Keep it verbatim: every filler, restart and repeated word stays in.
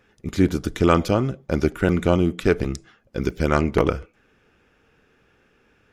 included the Kelantan and the Terengganu keping and the Penang dollar.